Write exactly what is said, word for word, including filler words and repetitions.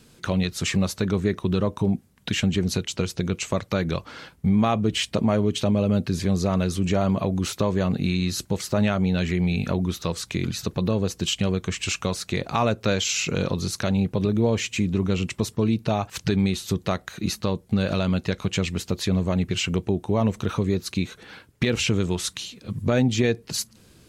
koniec osiemnastego wieku do roku tysiąc dziewięćset czterdziestego czwartego. Ma być, mają być tam elementy związane z udziałem Augustowian i z powstaniami na ziemi augustowskiej, listopadowe, styczniowe, kościuszkowskie, ale też odzyskanie niepodległości, Druga Rzeczpospolita, w tym miejscu tak istotny element jak chociażby stacjonowanie pierwszego pułku łanów krechowieckich, pierwsze wywózki. Będzie